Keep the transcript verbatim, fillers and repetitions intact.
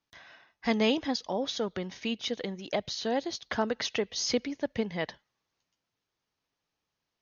Her name has also been featured in the absurdist comic strip Zippy the Pinhead.